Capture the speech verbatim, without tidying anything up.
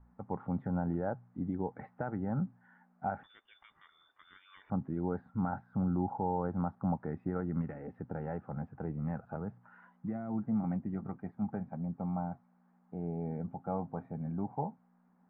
por funcionalidad y digo, está bien. Así, te digo, es más un lujo, es más como que decir, oye, mira, ese trae iPhone, ese trae dinero, ¿sabes? Ya últimamente yo creo que es un pensamiento más eh, enfocado pues en el lujo